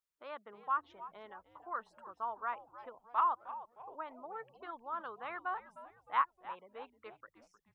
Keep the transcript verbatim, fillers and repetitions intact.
They had been watching, and of course 'twas all right to kill a father, but when Mort killed one o' their bucks, that made a big difference.